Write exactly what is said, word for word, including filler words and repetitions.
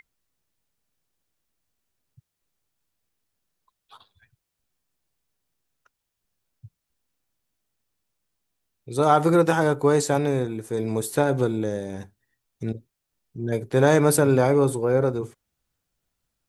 زي على فكرة دي حاجة كويسة يعني في المستقبل، آه، إن- إنك تلاقي مثلا لعيبة صغيرة دي